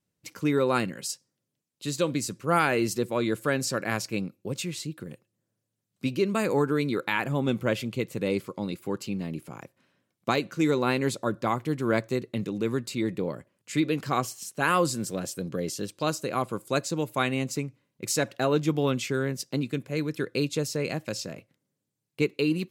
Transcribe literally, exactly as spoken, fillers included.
clear aligners. Just don't be surprised if all your friends start asking, what's your secret? Begin by ordering your at-home impression kit today for only fourteen ninety-five. Byte clear aligners are doctor-directed and delivered to your door. Treatment costs thousands less than braces, plus they offer flexible financing, accept eligible insurance, and you can pay with your H S A F S A. Get eighty